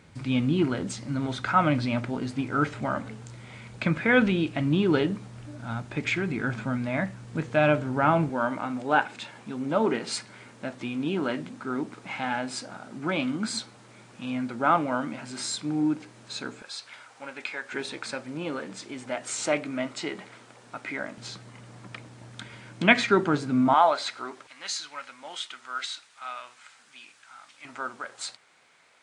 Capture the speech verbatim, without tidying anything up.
the annelids, and the most common example is the earthworm. Compare the annelid uh, picture, the earthworm there, with that of the roundworm on the left. You'll notice that the annelid group has uh, rings, and the roundworm has a smooth surface. One of the characteristics of annelids is that segmented appearance. The next group is the mollusk group, and this is one of the most diverse of the um, invertebrates.